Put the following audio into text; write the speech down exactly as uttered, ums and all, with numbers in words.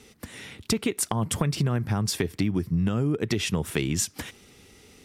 Tickets are twenty-nine pounds fifty with no additional fees.